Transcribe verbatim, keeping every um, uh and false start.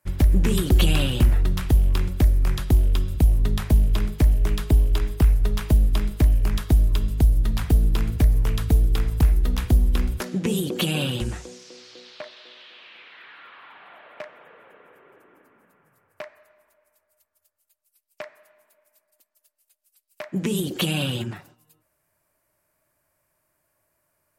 B-Game. B-Game. B-Game.